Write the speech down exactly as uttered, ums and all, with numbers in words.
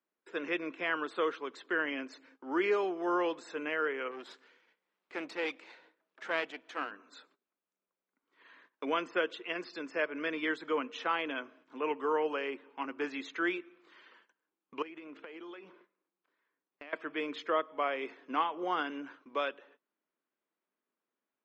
and hidden camera social experience, real world scenarios can take tragic turns. The one such instance happened many years ago in China. A little girl lay on a busy street, bleeding fatally, after being struck by not one, but